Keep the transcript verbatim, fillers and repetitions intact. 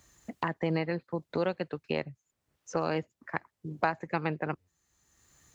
a tener el futuro que tú quieres. Eso es básicamente lo